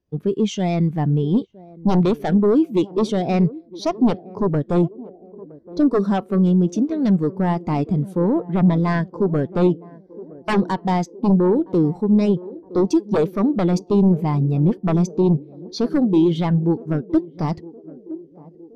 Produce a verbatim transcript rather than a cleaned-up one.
với Israel và Mỹ nhằm để phản đối việc Israel sáp nhập khu bờ Tây. Trong cuộc họp vào ngày mười chín tháng năm vừa qua tại thành phố Ramallah, khu bờ Tây, ông Abbas tuyên bố từ hôm nay, Tổ chức Giải phóng Palestine và Nhà nước Palestine sẽ không bị ràng buộc vào tất cả